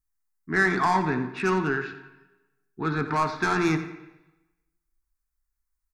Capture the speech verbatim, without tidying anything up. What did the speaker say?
Mary Alden Childers was a Bostonian